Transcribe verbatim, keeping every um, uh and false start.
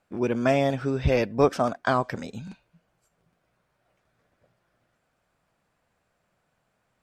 with a man who had books on alchemy.